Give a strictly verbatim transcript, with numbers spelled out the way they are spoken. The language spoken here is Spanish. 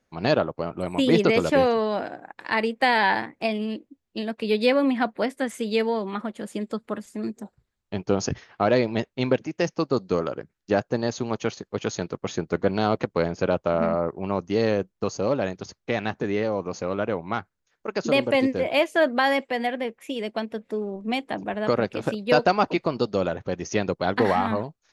manera, lo, podemos- lo hemos Sí, visto, de tú lo has hecho, visto. ahorita en, en lo que yo llevo en mis apuestas, sí llevo más ochocientos por ciento. Entonces, ahora que me- invertiste estos dos dólares, ya tenés un ocho ochocientos por ciento ganado que pueden ser Ujú. hasta unos diez doce dólares. Entonces, que ganaste diez o doce dólares o más. Porque solo invertiste. Depende, eso va a depender de, sí, de cuánto tú metas, ¿verdad? Correcto. O Porque sea, si ta- yo, estamos aquí co- con dos dólares, pues diciendo, pues algo ajá, bajo.